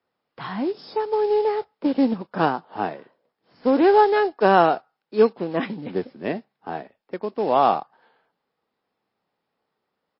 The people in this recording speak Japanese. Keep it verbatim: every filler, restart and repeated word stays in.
代謝もになってるのか。はい。それはなんか良くないね。ですね。はい。ってことは、